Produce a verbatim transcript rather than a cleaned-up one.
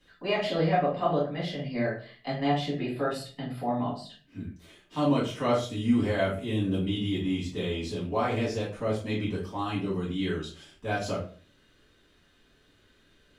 We actually have a public mission here, and that should be first and foremost. How much trust do you have in the media these days, and why has that trust maybe declined over the years? That's a